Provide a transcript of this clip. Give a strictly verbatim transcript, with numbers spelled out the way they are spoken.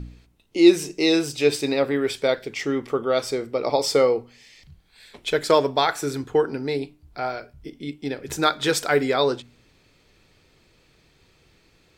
is is just in every respect a true progressive, but also checks all the boxes important to me. Uh, you, you know, it's not just ideology.